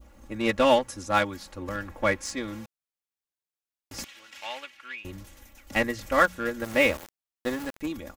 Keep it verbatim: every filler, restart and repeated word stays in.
In the adult, as I was to learn quite soon, is olive green and is darker in the male than in the female.